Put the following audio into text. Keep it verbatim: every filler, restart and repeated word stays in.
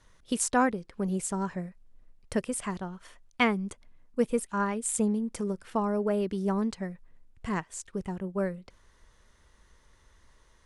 He started when he saw her, took his hat off, and, with his eyes seeming to look far away beyond her, passed without a word.